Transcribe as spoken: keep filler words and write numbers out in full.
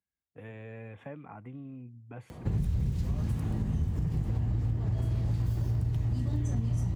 آه، فاهم، قاعدين بس بن...